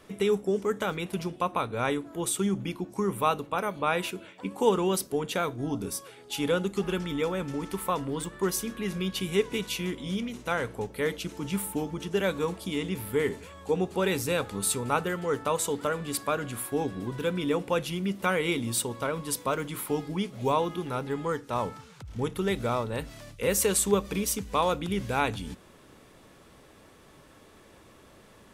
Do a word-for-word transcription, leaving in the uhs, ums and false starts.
Tem o comportamento de um papagaio, possui o bico curvado para baixo e coroas pontiagudas, tirando que o Dramilhão é muito famoso por simplesmente repetir e imitar qualquer tipo de fogo de dragão que ele ver. Como por exemplo, se o Nether Mortal soltar um disparo de fogo, o Dramilhão pode imitar ele e soltar um disparo de fogo igual ao do Nether Mortal. Muito legal, né? Essa é a sua principal habilidade.